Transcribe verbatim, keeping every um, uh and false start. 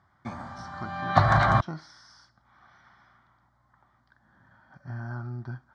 And let's click here to purchase. And